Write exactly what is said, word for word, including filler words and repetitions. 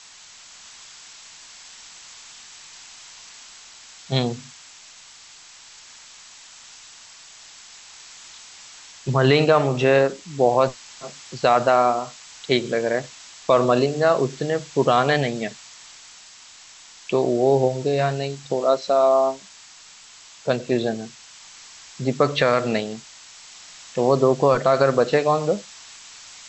हम्म। मलिंगा मुझे बहुत ज्यादा ठीक लग रहा है, पर मलिंगा उतने पुराने नहीं है, तो वो होंगे या नहीं थोड़ा सा कंफ्यूजन है। दीपक चहर नहीं है, तो वो दो को हटाकर बचे कौन दो?